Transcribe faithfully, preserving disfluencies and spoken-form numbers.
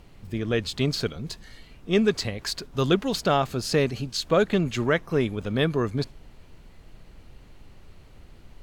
the alleged incident. In the text, the Liberal staffer said he'd spoken directly with a member of Mister